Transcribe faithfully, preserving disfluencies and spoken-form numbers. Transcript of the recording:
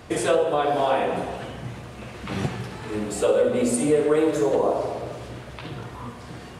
Picks up my mind. In southern D C it rains a lot.